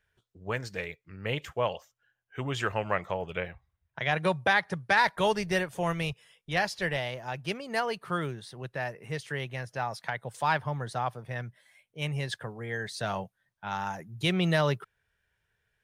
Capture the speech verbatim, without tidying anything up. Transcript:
Wednesday, May twelfth. Who was your home run call of the day? I got to go back to back. Goldie did it for me yesterday. Uh, give me Nelly Cruz with that history against Dallas Keuchel. Five homers off of him in his career. So uh, give me Nelly Cruz.